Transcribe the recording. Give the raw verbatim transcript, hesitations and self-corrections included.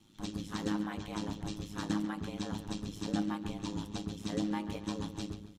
I love my girl, I love my girl, I love my girl, I love my girl.